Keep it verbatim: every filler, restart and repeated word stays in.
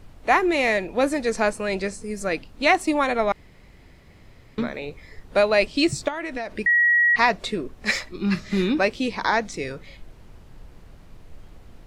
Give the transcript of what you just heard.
that man wasn't just hustling, just, he's like, yes, he wanted a lot of money, but like, he started that because he had to. Mm-hmm. Like, he had to.